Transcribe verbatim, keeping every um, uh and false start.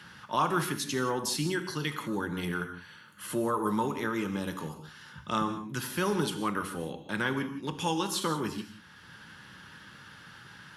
Audra Fitzgerald, Senior Clinic Coordinator for Remote Area Medical. Um, the film is wonderful, and I would, Paul, let's start with you.